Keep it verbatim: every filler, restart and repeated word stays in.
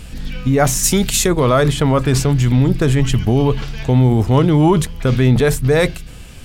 E assim que chegou lá, ele chamou a atenção de muita gente boa, como Ronnie Wood, também Jeff Beck